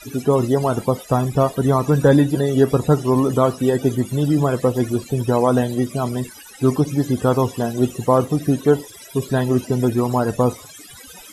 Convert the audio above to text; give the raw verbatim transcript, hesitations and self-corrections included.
चुका और ये हमारे पास टाइम था। और यहाँ पे इंटेलिजेंस ने ये परफेक्ट रोल अदा किया कि जितनी भी हमारे पास एग्जिस्टिंग जावा लैंग्वेज से हमने जो कुछ भी सीखा था उस लैंग्वेज के पावरफुल फीचर उस लैंग्वेज के अंदर जो हमारे पास